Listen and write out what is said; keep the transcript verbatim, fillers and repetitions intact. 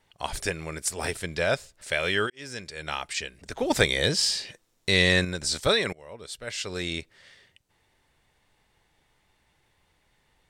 Often when it's life and death, failure isn't an option. The cool thing is, in the civilian world, especially